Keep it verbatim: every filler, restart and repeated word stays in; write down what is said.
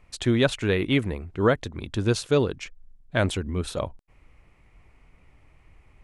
to yesterday evening directed me to this village," answered Muso.